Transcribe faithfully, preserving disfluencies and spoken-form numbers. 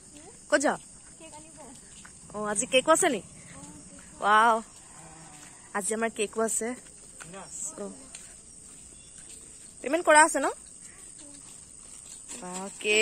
ক'ত যাওঁ? অঁ আজি কেকো আছে নি? ৱাও, আজি আমাৰ কেকো আছে। পেমেণ্ট কৰা আছে ন? কেক